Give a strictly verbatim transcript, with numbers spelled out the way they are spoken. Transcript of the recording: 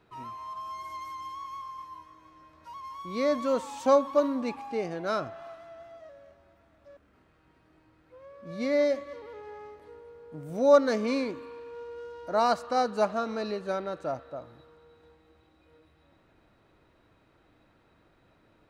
ये जो सौपन दिखते हैं ना, ये वो नहीं रास्ता जहां मैं ले जाना चाहता हूं।